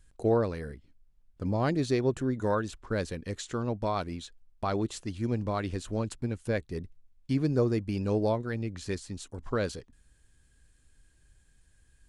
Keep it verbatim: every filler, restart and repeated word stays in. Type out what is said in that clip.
Corollary. The mind is able to regard as present external bodies by which the human body has once been affected, even though they be no longer in existence or present.